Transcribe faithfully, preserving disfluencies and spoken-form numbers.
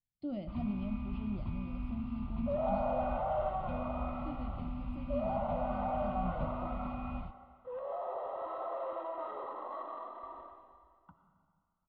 对，它里面不是演那个疯批公主吗？对对对，他最近也好像在那里读。